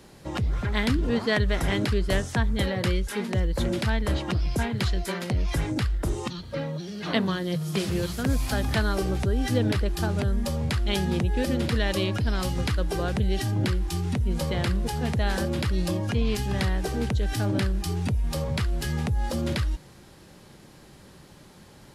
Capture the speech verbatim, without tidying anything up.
En özel ve en güzel sahneleri sizler için paylaşma, paylaşacağız. Emanet seviyorsanız kanalımızı izlemede kalın. En yeni görüntüleri kanalımızda bulabilirsiniz. Bizden bu kadar. İyi seyirler. Hoşça kalın.